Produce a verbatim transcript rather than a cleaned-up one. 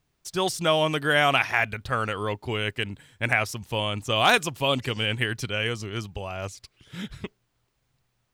Still snow on the ground. I had to turn it real quick and, and have some fun. So I had some fun coming in here today. It was, it was a blast.